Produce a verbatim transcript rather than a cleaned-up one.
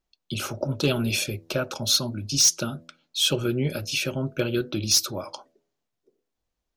Il faut compter en effet quatre ensembles distincts survenus à différentes périodes de l'histoire.